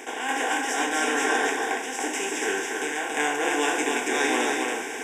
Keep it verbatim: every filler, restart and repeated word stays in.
I'm not a, I'm just a teacher, you know, and I'm really lucky to be doing what I want to